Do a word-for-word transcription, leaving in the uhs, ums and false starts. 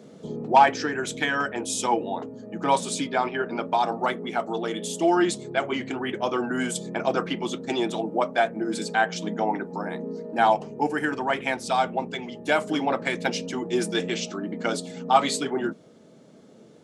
why traders care, and so on. You can also see down here in the bottom right, we have related stories. That way you can read other news and other people's opinions on what that news is actually going to bring. Now, over here to the right-hand side, one thing we definitely want to pay attention to is the history, because obviously when you're